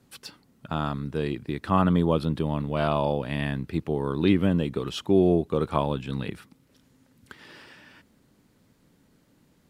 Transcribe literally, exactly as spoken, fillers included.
Um, the, the economy wasn't doing well, and people were leaving. They'd go to school, go to college, and leave.